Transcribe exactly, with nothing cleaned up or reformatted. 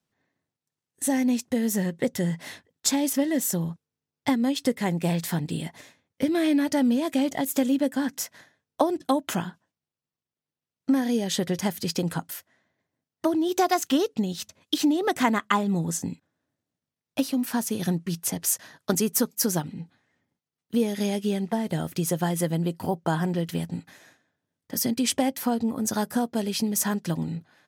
»Sei nicht böse, bitte. Chase will es so. Er möchte kein Geld von dir. Immerhin hat er mehr Geld als der liebe Gott. Und Oprah.« Maria schüttelt heftig den Kopf. »Bonita, das geht nicht. Ich nehme keine Almosen.« Ich umfasse ihren Bizeps und sie zuckt zusammen. Wir reagieren beide auf diese Weise, wenn wir grob behandelt werden. Das sind die Spätfolgen unserer körperlichen Misshandlungen.